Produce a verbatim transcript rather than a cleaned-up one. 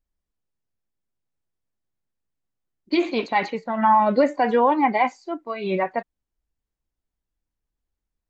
Sì, sì, cioè ci sono due stagioni adesso, poi la terza